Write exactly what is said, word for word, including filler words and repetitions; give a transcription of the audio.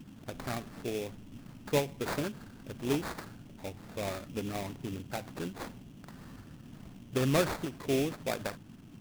account for twelve percent at least of uh, the known human pathogens. They're mostly caused by bacteria.